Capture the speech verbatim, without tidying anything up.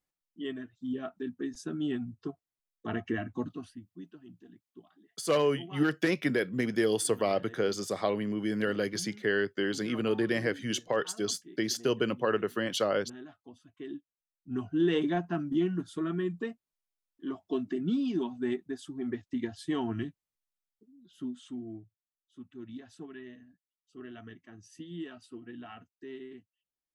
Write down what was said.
y energía del pensamiento para crear cortocircuitos intelectuales. So you were thinking that maybe they'll survive because it's a Halloween movie and they're legacy characters, and even though they didn't have huge parts, they've they still been a part of the franchise. Una de las cosas que él nos lega también no es solamente los contenidos de, de sus investigaciones, su, su, su teoría sobre, sobre la mercancía, sobre el arte